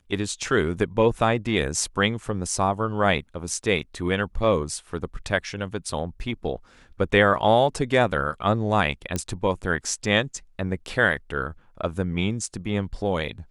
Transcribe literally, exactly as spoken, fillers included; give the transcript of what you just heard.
It is true that both ideas spring from the sovereign right of a state to interpose for the protection of its own people, but they are altogether unlike as to both their extent and the character of the means to be employed.